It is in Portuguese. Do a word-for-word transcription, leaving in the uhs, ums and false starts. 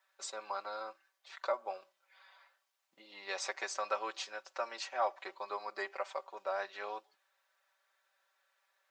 semana fica bom. E essa questão da rotina é totalmente real, porque quando eu mudei pra faculdade, eu